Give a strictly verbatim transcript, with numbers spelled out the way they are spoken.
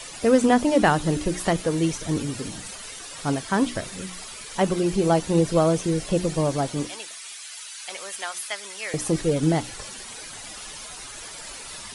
There was nothing about him to excite the least uneasiness. On the contrary, I believe he liked me as well as he was capable of liking anybody, and it was now seven years since we had met.